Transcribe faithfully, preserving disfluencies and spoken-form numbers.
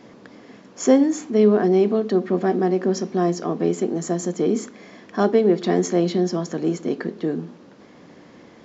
Since they were unable to provide medical supplies or basic necessities, helping with translations was the least they could do.